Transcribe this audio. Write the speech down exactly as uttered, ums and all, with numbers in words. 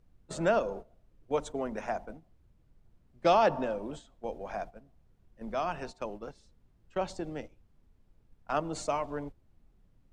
know what's going to happen. God knows what will happen. And God has told us, trust in me. I'm the sovereign